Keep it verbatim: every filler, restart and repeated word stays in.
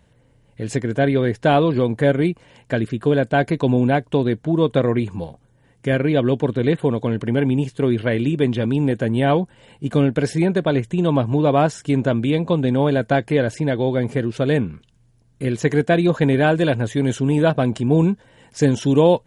El secretario de Estado, John Kerry, calificó el ataque como un acto de puro terrorismo. Kerry habló por teléfono con el primer ministro israelí Benjamin Netanyahu y con el presidente palestino Mahmoud Abbas, quien también condenó el ataque a la sinagoga en Jerusalén. El secretario general de las Naciones Unidas, Ban Ki-moon, censuró